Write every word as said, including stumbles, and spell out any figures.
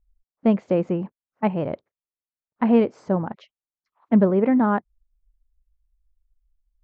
Thanks, Stacy. I hate it. I hate it so much. And believe it or not,